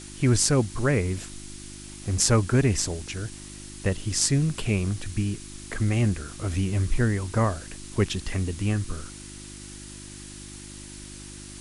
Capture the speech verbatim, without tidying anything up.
He was so brave and so good a soldier that he soon came to be commander of the Imperial Guard, which attended the emperor.